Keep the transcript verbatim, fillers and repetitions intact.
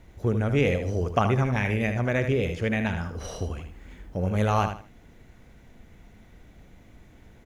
คุณนะพี่เอ๋โอ้โหตอนที่ทำงานนี้เนี่ยถ้าไม่ได้พี่เอ๋ช่วยแนะนำโอ้โหผมว่าไม่รอด